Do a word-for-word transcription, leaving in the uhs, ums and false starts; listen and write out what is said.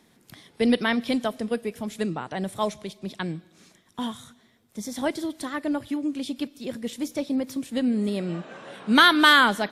Bin mit meinem Kind auf dem Rückweg vom Schwimmbad. Eine Frau spricht mich an. Ach, dass es heutzutage noch Jugendliche gibt, die ihre Geschwisterchen mit zum Schwimmen nehmen. Mama, sagt